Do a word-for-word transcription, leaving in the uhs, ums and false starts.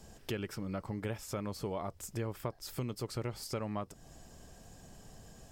liksom under kongressen och så, att det har funnits också röster om att